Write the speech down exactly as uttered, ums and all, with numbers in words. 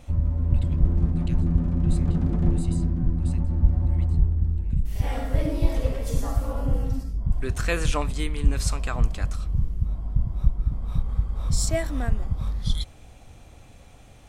de trois, de quatre, de cinq, de six, de sept, de huit, de neuf. Faire venir les petits enfants au monde. Le treize janvier mille neuf cent quarante-quatre. Chère maman,